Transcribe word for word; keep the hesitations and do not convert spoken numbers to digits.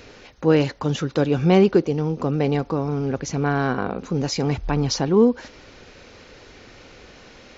pues consultorios médicos y tiene un convenio con lo que se llama Fundación España Salud.